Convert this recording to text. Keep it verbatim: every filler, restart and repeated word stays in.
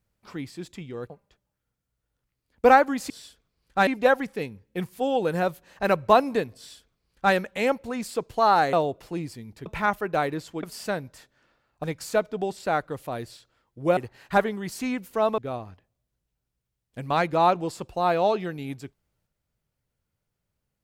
increases to your account. But I've received, I received everything in full and have an abundance. I am amply supplied, well pleasing to Epaphroditus, would have sent an acceptable sacrifice, well, having received from God. And my God will supply all your needs